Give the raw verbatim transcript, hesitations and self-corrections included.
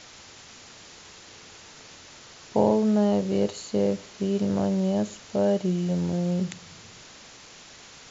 полная версия фильма неоспоримый